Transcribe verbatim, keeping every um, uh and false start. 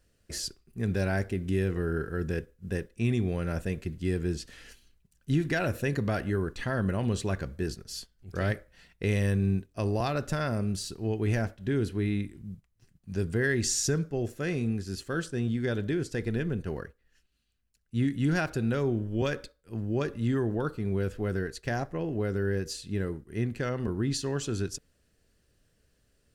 that I could give, or, or that, that anyone I think could give, is you've got to think about your retirement almost like a business, okay. right? And a lot of times what we have to do is we, the very simple things is first thing you got to do is take an inventory. You, you have to know what, what you're working with, whether it's capital, whether it's, you know, income or resources. It's